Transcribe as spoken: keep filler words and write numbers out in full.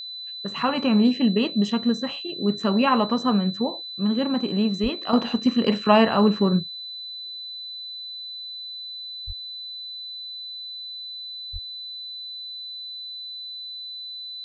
بس حاولي تعمليه في البيت بشكل صحي وتسويه على طاسه من فوق من غير ما تقليه في زيت، او تحطيه في الاير فراير او الفرن.